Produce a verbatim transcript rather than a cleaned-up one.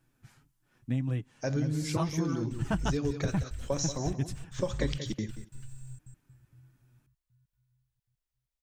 namely avenue Jean Violot, zéro quatre trois cents, Fort-Calquier.